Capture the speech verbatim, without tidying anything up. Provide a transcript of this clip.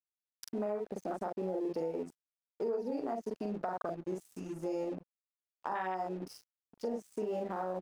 Merry Christmas, Happy Holidays. It was really nice looking back on this season and just seeing how